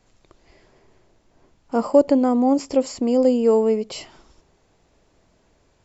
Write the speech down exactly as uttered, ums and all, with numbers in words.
охота на монстров с милой йовович